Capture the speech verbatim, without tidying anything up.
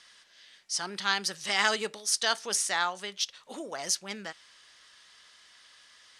Sometimes valuable stuff was salvaged. Oh, as when the